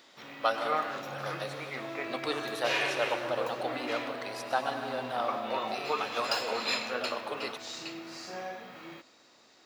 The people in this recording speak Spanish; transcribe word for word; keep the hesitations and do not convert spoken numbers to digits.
Valga, no puedes utilizar ese arroz para una comida porque es tan almidonado que malogra el arroz con leche.